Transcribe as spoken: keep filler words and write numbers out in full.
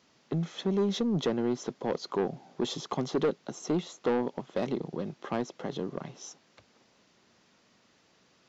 Inflation generally supports gold, which is considered a safe store of value when price pressures rise.